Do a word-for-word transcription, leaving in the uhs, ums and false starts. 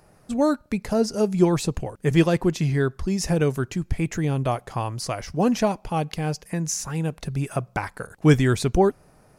work because of your support. If you like what you hear, please head over to patreon.com slash one shot podcast and sign up to be a backer. With your support,